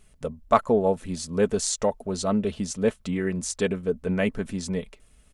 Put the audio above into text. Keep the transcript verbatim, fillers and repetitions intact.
The buckle of his leather stock was under his left ear instead of at the nape of his neck.